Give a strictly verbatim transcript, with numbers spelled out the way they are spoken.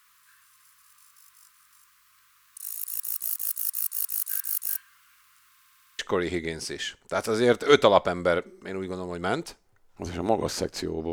És Corey Higgins is. Tehát azért öt alapember, én úgy gondolom, hogy ment. Az is a magas szekcióból.